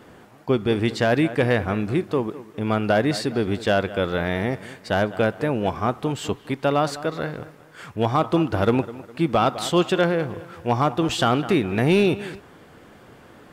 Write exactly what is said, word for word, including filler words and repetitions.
कोई व्यभिचारी कहे हम भी तो ईमानदारी से व्यभिचार कर रहे हैं, साहब कहते हैं वहाँ तुम सुख की तलाश कर रहे हो, वहाँ तुम धर्म की बात सोच रहे हो, वहाँ तुम शांति नहीं।